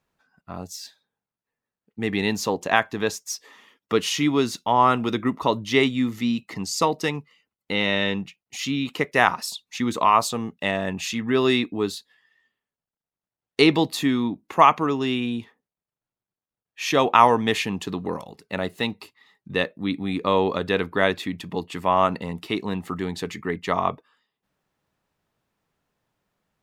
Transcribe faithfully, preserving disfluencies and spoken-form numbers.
Uh, it's maybe an insult to activists, but she was on with a group called J U V Consulting, and she kicked ass. She was awesome, and she really was able to properly show our mission to the world. And I think that we, we owe a debt of gratitude to both Javon and Caitlin for doing such a great job.